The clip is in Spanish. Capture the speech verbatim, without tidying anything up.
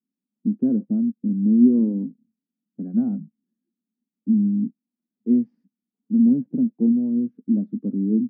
y claro, están en medio de la nada. Y es, muestran cómo es la supervivencia